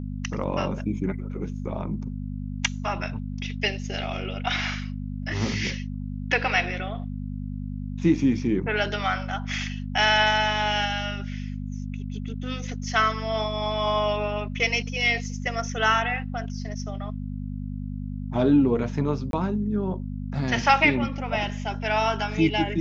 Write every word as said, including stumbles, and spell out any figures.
Però Vabbè, sì, sì, è interessante. vabbè, ci penserò allora. Tocca a me, vero? Sì, sì, sì. Per la domanda. Eh, tu, tu, tu, tu, facciamo pianeti nel sistema solare? Quanti ce ne sono? Allora, se non sbaglio, Cioè, eh, so che è sembra... controversa, però dammi Sì, la sì, sì.